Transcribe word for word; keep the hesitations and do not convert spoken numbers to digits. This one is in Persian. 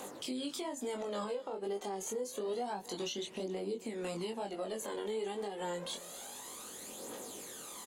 که یکی از نمونه‌های قابل تحسین صعود هفتاد و شش پله‌ای تیم ملی والیبال زنان ایران در رنکینگ